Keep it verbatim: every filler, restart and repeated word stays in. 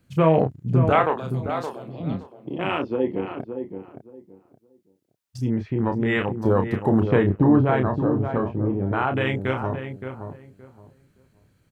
is wel, de, daardoor blijft het daardoor. Ja, zeker. Ja, zeker. Die misschien wat meer op de, op de commerciële toer zijn als we over social media nadenken.